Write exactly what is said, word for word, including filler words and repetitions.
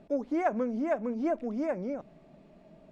กูเฮี้ยมึงเฮี้ยมึงเฮี้ยกูเฮี้ยอย่างนี้เหรอ